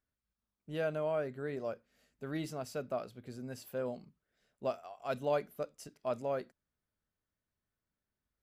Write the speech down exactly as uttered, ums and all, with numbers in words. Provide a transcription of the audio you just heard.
Yeah, no, I agree. Like, the reason I said that is because in this film, like, I'd like that. To, I'd like